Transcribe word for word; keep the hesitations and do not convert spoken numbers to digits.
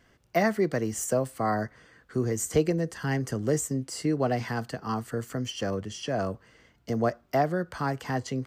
everybody so far who has taken the time to listen to what I have to offer from show to show in whatever podcatching